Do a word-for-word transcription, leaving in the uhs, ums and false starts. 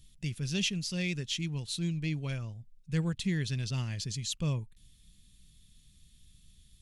The physicians say that she will soon be well. There were tears in his eyes as he spoke.